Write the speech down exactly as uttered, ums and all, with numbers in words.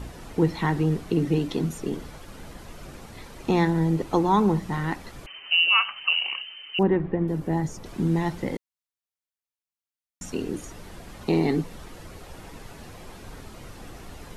with having a vacancy. And along with that, what have been the best methods in